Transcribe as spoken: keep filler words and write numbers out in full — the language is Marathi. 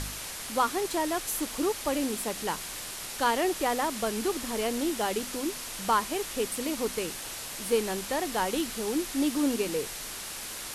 वाहन चालक सुखरूपपणे निसटला, कारण त्याला बंदूकधाऱ्यांनी गाडीतून बाहेर खेचले होते, जे नंतर गाडी घेऊन निघून गेले.